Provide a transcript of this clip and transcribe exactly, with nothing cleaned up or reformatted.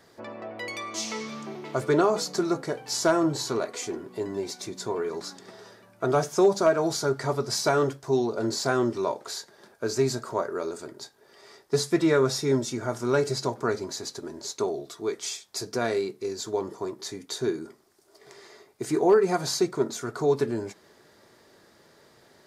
I've been asked to look at sound selection in these tutorials, and I thought I'd also cover the sound pull and sound locks, as these are quite relevant. This video assumes you have the latest operating system installed, which today is one point two two. If you already have a sequence recorded in